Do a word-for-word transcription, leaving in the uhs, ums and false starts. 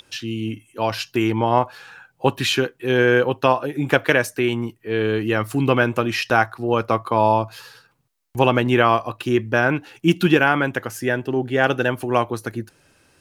vallási-as téma, ott is ö, ott a, inkább keresztény ö, ilyen fundamentalisták voltak a, valamennyire a, a képben. Itt ugye rámentek a szientológiára, de nem foglalkoztak itt